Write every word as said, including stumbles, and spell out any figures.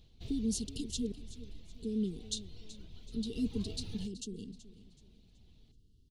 Phoebus had kept her. Go near it, and he opened it and heard Jerome.